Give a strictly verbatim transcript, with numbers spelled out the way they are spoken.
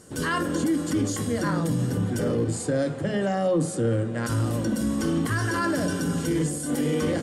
And you teach me how. Closer, closer now. And I'll kiss me.